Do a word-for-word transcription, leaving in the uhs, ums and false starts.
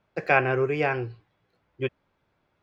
ราชการน่ะรู้หรือยัง? หยุด